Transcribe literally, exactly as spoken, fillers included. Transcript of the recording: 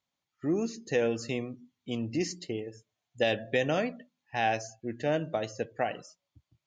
Roose tells him in distaste that Benoit has returned by surprise.